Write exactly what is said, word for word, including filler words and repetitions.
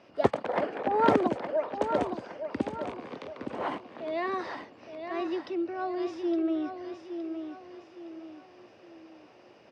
Ja, yeah, guys, you can probably see me.